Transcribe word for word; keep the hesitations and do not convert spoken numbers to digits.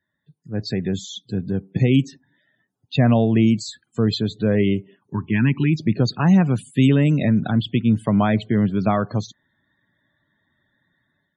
let's say this, the, the paid channel leads versus the organic leads? Because I have a feeling, and I'm speaking from my experience with our customers,